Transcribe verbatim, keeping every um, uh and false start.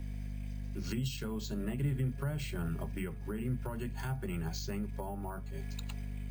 This shows a negative impression of the upgrading project happening at Saint Paul Market.